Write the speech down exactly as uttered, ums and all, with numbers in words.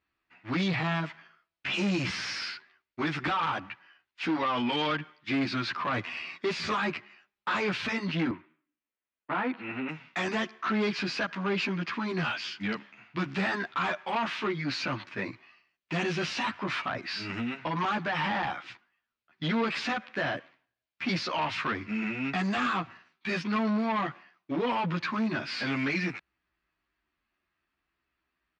We have peace with God through our Lord Jesus Christ. It's like I offend you, right? Mm-hmm. And that creates a separation between us. Yep. But then I offer you something that is a sacrifice mm-hmm. on my behalf. You accept that peace offering. Mm-hmm. And now there's no more wall between us. An amazing